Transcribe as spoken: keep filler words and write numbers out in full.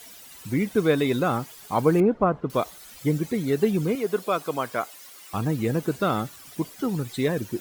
வீட்டு வேலையெல்லாம் அவளே பார்த்துப்பா, என்கிட்ட எதையுமே எதிர்பார்க்க மாட்டா. ஆனா எனக்கு தான் குற்ற உணர்ச்சியா இருக்கு.